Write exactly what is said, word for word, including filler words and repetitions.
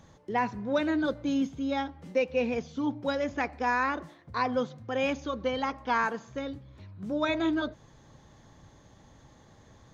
las buenas noticias de que Jesús puede sacar a los presos de la cárcel. Buenas noticias.